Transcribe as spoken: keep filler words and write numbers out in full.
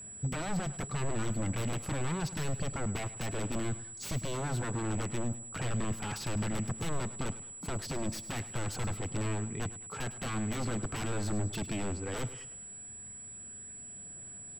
That is like the common argument, right? Like for the longest time, people bet that like, you know, C P Us were going to get incredibly faster, but like the thing that like folks didn't expect or sort of like, you know, it crept on is like the parallelism of G P Us, right?